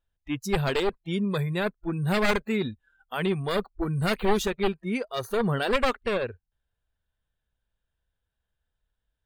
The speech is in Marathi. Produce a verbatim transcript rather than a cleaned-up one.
तिची हाडे तीन महिन्यात पुन्हा वाढतील आणि मग पुन्हा खेळू शकेल ती, असं म्हणाले डॉक्टर.